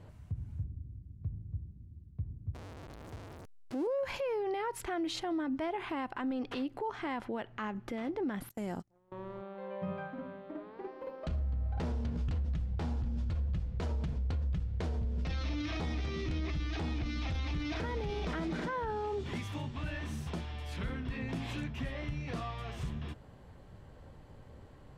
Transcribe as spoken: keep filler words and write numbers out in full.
Woohoo! Now it's time to show my better half, I mean equal half, what I've done to myself. Honey, I'm home. Peaceful bliss turned into chaos.